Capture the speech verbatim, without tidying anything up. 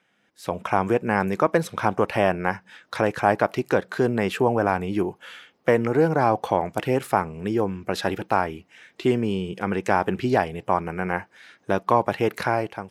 สงครามเวียดนามนี่ก็เป็นสงครามตัวแทนนะคล้ายๆกับที่เกิดขึ้นในช่วงเวลานี้อยู่เป็นเรื่องราวของประเทศฝั่งนิยมประชาธิปไตยที่มีอเมริกาเป็นพี่ใหญ่ในตอนนั้นนะนะแล้วก็ประเทศค่ายทาง